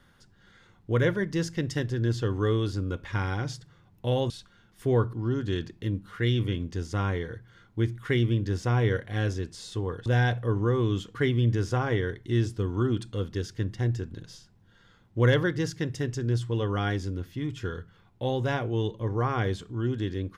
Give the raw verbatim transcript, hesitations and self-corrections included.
Whatever discontentedness arose in the past, all fork rooted in craving desire, with craving desire as its source. That arose, craving desire, is the root of discontentedness. Whatever discontentedness will arise in the future, all that will arise rooted in